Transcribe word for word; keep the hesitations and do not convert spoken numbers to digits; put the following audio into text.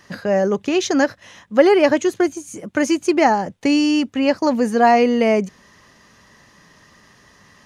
локейшенах. Валерия, я хочу спросить, спросить тебя. Ты приехала в Израиль